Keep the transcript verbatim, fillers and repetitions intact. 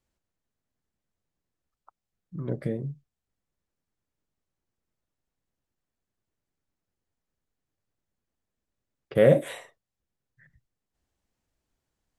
Ok. ¿Qué?